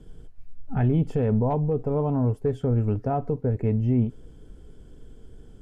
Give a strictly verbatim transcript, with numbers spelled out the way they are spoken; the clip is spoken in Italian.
Alice e Bob trovano lo stesso risultato perché G